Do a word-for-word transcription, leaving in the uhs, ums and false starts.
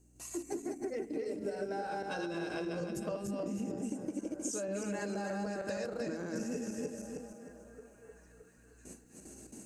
Ala, ala, ala, soy una alma eterna.